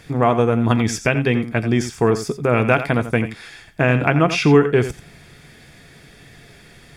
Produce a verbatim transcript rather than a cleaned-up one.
rather than money spending, at least for uh, that kind of thing. And I'm not sure if